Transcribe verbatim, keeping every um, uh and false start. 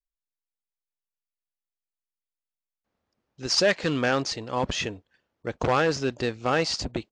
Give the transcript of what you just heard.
The second mounting option requires the device to be